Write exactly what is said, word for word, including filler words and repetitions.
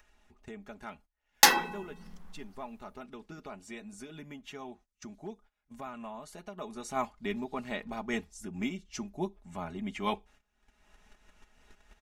thêm căng thẳng. Vậy đâu là triển vọng thỏa thuận đầu tư toàn diện giữa Liên minh châu Âu, Trung Quốc và nó sẽ tác động ra sao đến mối quan hệ ba bên giữa Mỹ, Trung Quốc và Liên minh châu Âu?